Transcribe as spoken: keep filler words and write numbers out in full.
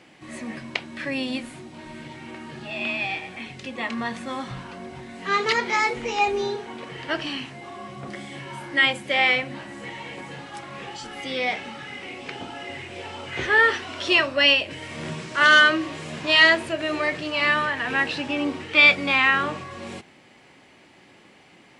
Some capris. Yeah, get that muscle. I'm not done, Sammy. Okay. Nice day. You should see it. Huh, can't wait. Um, yeah, so I've been working out and I'm actually getting fit now.